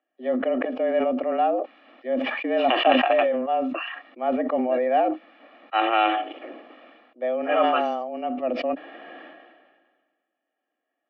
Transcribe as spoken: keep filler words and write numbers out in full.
Yo creo que estoy del otro lado. Yo estoy de la parte más, más de comodidad. Ajá. De una, pues, una persona.